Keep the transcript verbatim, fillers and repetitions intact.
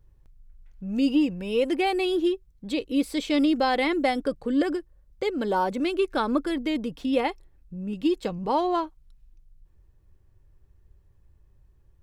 मिगी मेद गै नेईं ही जे इस शनिबारैं बैंक खु'ल्लग ते मलाजमें गी कम्म करदे दिक्खियै मिगी चंभा होआ।